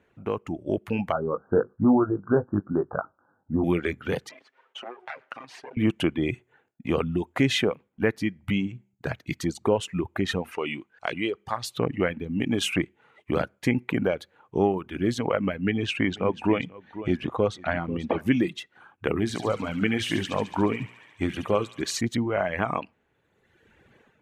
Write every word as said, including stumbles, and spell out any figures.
door to open by yourself. You will regret it later. You will regret it. So I counsel you today, your location, let it be that it is God's location for you. Are you a pastor? You are in the ministry. You are thinking that, oh, the reason why my ministry is not growing is because I am in the village. The reason why my ministry is not growing is because the city where I am